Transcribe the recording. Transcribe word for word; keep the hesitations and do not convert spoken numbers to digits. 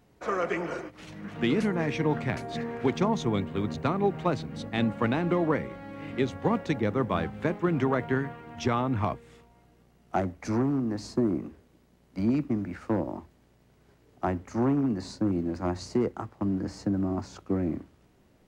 Of England. The international cast, which also includes Donald Pleasence and Fernando Rey, is brought together by veteran director John Huff. I dreamed the scene the evening before. I dreamed the scene as I see it up on the cinema screen.